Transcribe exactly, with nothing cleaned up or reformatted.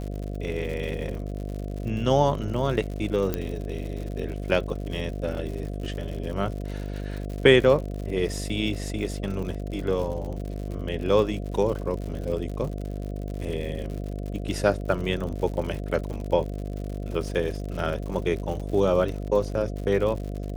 Eh, no, no al estilo de, de, del Flaco Spinetta y de Destruyen y demás, pero eh, sí sigue siendo un estilo melódico, rock melódico, eh, y quizás también un poco mezcla con pop. Entonces nada, es como que conjuga varias cosas, pero